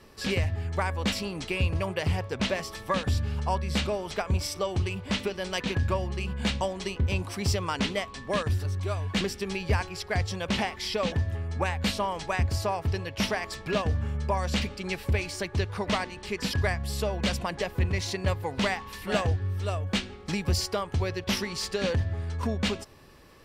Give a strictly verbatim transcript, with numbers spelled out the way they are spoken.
Yeah, rival team game, known to have the best verse. All these goals got me slowly feeling like a goalie, only increasing my net worth. Let's go. Mister Miyagi scratching a packed show. Wax on, wax off, then the tracks blow. Bars kicked in your face like the Karate Kid scrap. So that's my definition of a rap flow. Leave a stump where the tree stood. Who puts